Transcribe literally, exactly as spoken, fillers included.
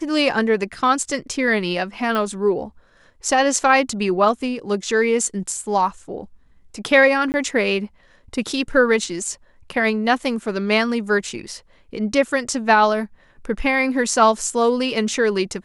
under the constant tyranny of Hanno's rule, satisfied to be wealthy, luxurious, and slothful, to carry on her trade, to keep her riches, caring nothing for the manly virtues, indifferent to valor, preparing herself slowly and surely to